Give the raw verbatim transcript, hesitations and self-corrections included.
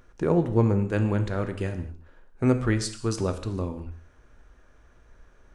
The old woman then went out again, and the priest was left alone.